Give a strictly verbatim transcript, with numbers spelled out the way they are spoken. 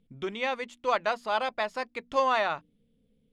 ਦੁਨੀਆ ਵਿੱਚ ਤੁਹਾਡਾ ਸਾਰਾ ਪੈਸਾ ਕਿੱਥੋਂ ਆਇਆ?